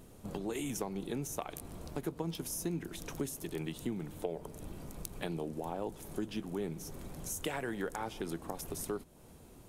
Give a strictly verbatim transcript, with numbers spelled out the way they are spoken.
blaze on the inside, like a bunch of cinders twisted into human form. And the wild, frigid winds scatter your ashes across the surface.